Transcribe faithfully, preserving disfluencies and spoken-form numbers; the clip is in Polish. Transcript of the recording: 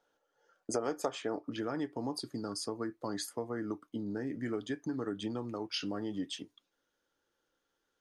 Zaleca się udzielanie pomocy finansowej, państwowej lub innej, wielodzietnym rodzinom na utrzymanie dzieci